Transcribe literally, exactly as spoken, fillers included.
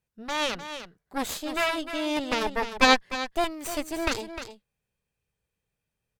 ꯃꯦꯝ, ꯀꯨꯁꯤꯅ ꯑꯩꯒꯤ ꯂꯥꯏꯕꯛꯇ ꯇꯤꯟ ꯁꯤꯠꯆꯤꯜꯂꯛꯏ꯫